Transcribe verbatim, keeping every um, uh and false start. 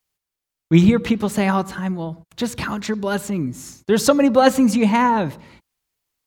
We hear people say all the time, well, just count your blessings. There's so many blessings you have.